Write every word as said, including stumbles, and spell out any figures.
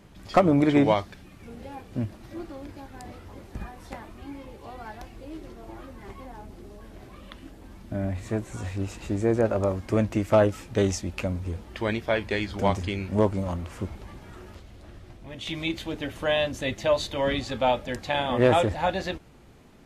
Kami memiliki work. Hmm. Uh, he said he, he said that about twenty-five days we come here. twenty-five days walking walking on foot. When she meets with her friends, they tell stories about their town. Yes, how, yes. how does it